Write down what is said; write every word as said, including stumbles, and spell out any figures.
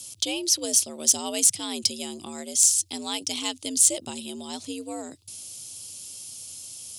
James Whistler was always kind to young artists and liked to have them sit by him while he worked.